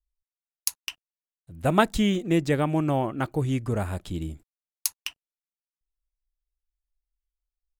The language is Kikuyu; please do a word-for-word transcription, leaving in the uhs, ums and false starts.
Thamaki nĩ njega mũno na kũhingũra hakiri.